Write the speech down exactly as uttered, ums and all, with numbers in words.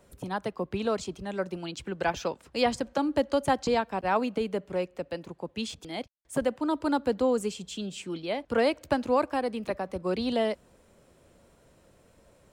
destinate copiilor și tinerilor din municipiul Brașov. Îi așteptăm pe toți aceia care au idei de proiecte pentru copii și tineri să depună până pe douăzeci și cinci iulie proiect pentru oricare dintre categoriile